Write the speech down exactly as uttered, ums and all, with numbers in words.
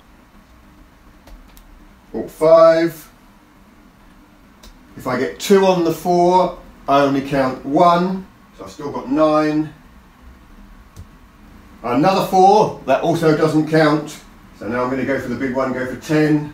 or five. If I get two on the four, I only count one, so I've still got nine. Another four, that also doesn't count. So now I'm going to go for the big one, go for ten.